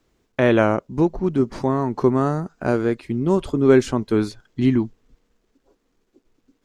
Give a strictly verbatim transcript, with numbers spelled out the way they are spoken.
Elle a beaucoup de points en commun avec une autre nouvelle chanteuse, Lilou.